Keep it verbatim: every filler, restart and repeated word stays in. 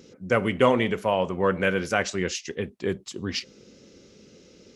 that we don't need to follow the word, and that it is actually a it, it